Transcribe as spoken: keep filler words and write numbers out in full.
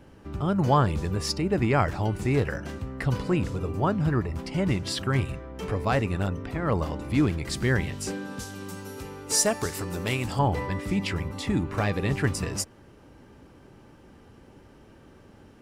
Unwind in the state-of-the-art home theater, complete with a one hundred ten inch screen, providing an unparalleled viewing experience. Separate from the main home and featuring two private entrances.